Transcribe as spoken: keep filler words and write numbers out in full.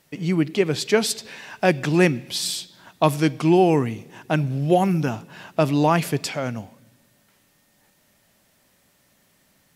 that you would give us just a glimpse of the glory and wonder of life eternal.